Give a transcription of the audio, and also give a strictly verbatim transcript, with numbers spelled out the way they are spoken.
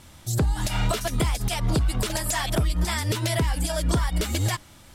Что? Попадает в кэп, не бегу назад. Рулить на номерах, делай гладко, беда.